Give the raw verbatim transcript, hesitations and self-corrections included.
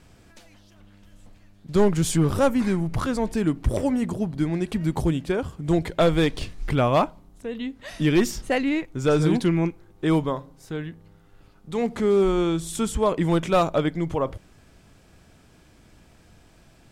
Donc je suis ravi de vous présenter le premier groupe de mon équipe de chroniqueurs. Donc avec Clara. Salut. Iris. Salut. Zazou. Salut tout le monde. Et Aubin. Salut. Donc euh, ce soir ils vont être là avec nous pour la